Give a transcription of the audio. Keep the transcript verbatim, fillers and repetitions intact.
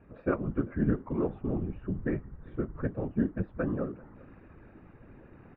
Observe depuis le commencement du souper ce prétendu Espagnol.